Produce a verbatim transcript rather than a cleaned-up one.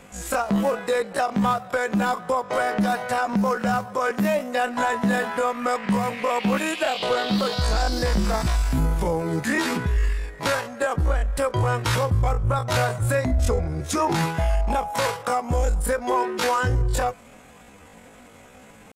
Sabudeda mapena kopeka tambula bonenya na nyendo megongo bulida kwembo chanika Fongi Benda wete wanko barbaka ze chum chum Na foka moze mo wancha